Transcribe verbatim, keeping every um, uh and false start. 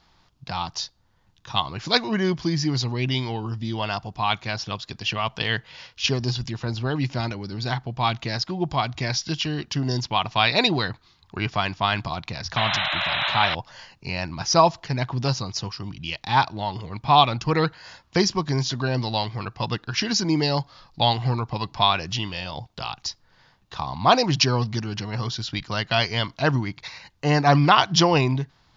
dot com. If you like what we do, please leave us a rating or review on Apple Podcasts. It helps get the show out there. Share this with your friends wherever you found it, whether it was Apple Podcasts, Google Podcasts, Stitcher, TuneIn, Spotify, anywhere where you find fine podcast content. You can find Kyle and myself. Connect with us on social media at Longhorn Pod on Twitter, Facebook, and Instagram, The Longhorn Republic, or shoot us an email, longhornrepublicpod at gmail dot com. My name is Gerald Goodridge. I'm your host this week, like I am every week, and I'm not joined